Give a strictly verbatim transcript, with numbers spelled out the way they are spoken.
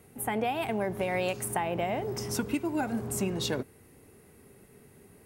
Sunday, and we're very excited. So people who haven't seen the show,